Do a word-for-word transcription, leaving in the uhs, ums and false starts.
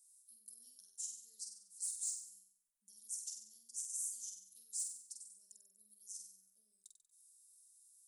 In going up, she hears an officer say, "That is a tremendous decision, irrespective of whether a woman is young or old."